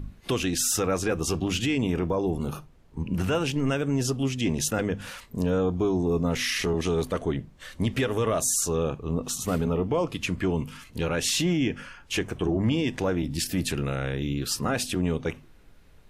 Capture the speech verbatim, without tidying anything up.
тоже из разряда заблуждений рыболовных. Да даже, наверное, не заблуждений. С нами был наш уже такой не первый раз с нами на рыбалке чемпион России, человек, который умеет ловить действительно, и снасти у него такие.